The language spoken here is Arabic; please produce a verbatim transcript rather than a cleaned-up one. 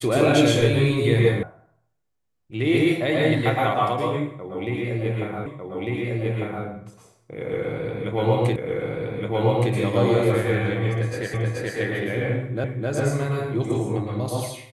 سؤال شيء جامع. ليه اي حد عبقري او ليه اي حد او ليه اي حد آه، اللي هو ممكن آه، اللي هو ممكن يغير في تأثير تأثير العلم لازم يخرج من مصر